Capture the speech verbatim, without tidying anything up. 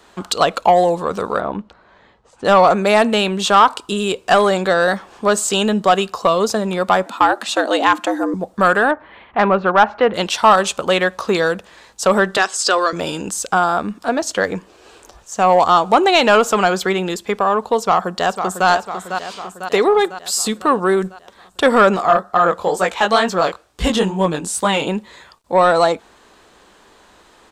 like all over the room. So a man named Jacques E. Ellinger was seen in bloody clothes in a nearby park shortly after her m- murder and was arrested and charged but later cleared. So her death still remains um, a mystery. So uh, one thing I noticed when I was reading newspaper articles about her death was that they were like super rude to her in the ar- articles. Like headlines were like, "Pigeon woman slain," or like